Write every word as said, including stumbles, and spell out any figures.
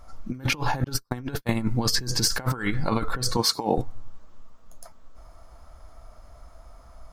Mitchell Hedges' claim to fame was his discovery of a crystal skull.